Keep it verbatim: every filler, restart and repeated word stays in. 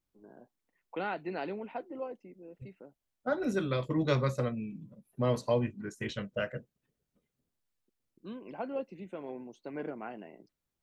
كلنا عدينا عليهم ولحد دلوقتي فيفا. هننزل خروجه مثلا مع اصحابي في البلاي ستيشن بتاع كده. امم لحد دلوقتي فيفا مستمره معانا يعني.